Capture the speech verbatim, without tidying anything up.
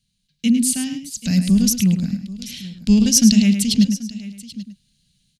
Insights bei Boris Gloger. Boris unterhält sich mit